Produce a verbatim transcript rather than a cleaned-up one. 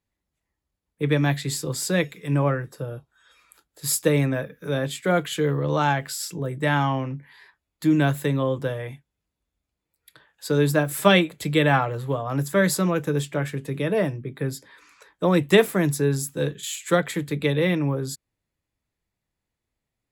Maybe I'm actually still sick in order to to stay in that, that structure, relax, lay down, do nothing all day. So there's that fight to get out as well. And it's very similar to the structure to get in, because the only difference is the structure to get in was